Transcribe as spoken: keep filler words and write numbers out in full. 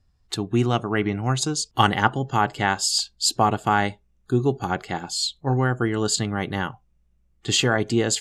to We Love Arabian Horses on Apple Podcasts, Spotify, Google Podcasts, or wherever you're listening right now. To share ideas